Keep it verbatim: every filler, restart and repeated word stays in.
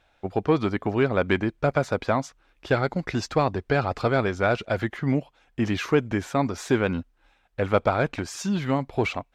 Je vous propose de découvrir la B D Papa Sapiens, qui raconte l'histoire des pères à travers les âges avec humour et les chouettes dessins de Sévanie. Elle va paraître le six juin prochain.